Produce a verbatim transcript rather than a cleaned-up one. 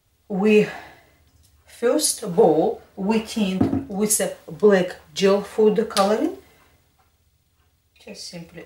we first of all we tint with a black gel food coloring. Just simply